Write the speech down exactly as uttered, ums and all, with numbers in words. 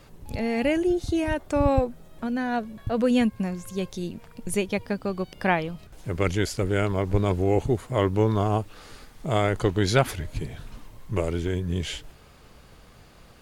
Religia to ona obojętna z jakiej, z jakiego kraju. Ja bardziej stawiałem albo na Włochów, albo na a, kogoś z Afryki. Bardziej niż